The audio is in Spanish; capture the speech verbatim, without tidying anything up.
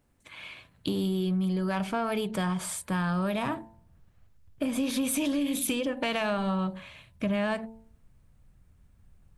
Y mi lugar favorito hasta ahora es difícil de decir, pero creo